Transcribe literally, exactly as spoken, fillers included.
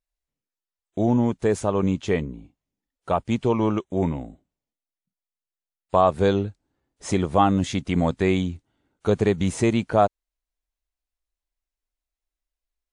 unu Tesaloniceni, capitolul unu. Pavel, Silvan și Timotei, către biserica